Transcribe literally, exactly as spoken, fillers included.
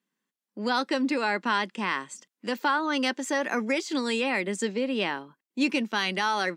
Welcome to our podcast. The following episode originally aired as a video. You can find all our